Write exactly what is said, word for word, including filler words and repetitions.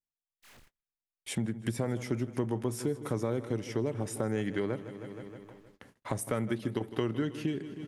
Şimdi bir tane çocuk ve babası kazaya karışıyorlar, hastaneye gidiyorlar. Hastanedeki doktor diyor ki